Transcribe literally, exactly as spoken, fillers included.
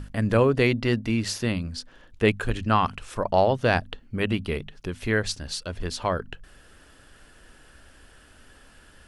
And though they did these things, they could not, for all that, mitigate the fierceness of his heart.